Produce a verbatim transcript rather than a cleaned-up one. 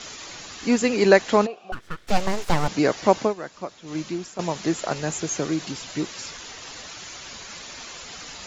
Using electronic payment, there will be a proper record to reduce some of these unnecessary disputes.